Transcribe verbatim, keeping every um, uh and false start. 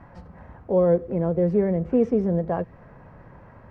Or, you know, there's urine and feces in the duct.